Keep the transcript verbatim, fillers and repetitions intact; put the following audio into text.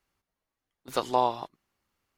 The law.